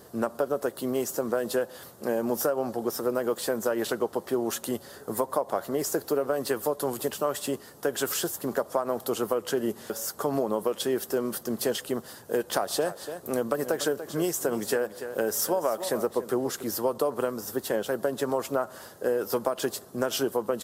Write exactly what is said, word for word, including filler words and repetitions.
Na pewno takim miejscem będzie Muzeum Błogosławionego Księdza Jerzego Popiełuszki w Okopach. Miejsce, które będzie wotum wdzięczności także wszystkim kapłanom, którzy walczyli z komuną, walczyli w tym, w tym ciężkim czasie. Będzie także miejscem, gdzie słowa księdza Popiełuszki "zło dobrem zwyciężaj" będzie można zobaczyć na żywo.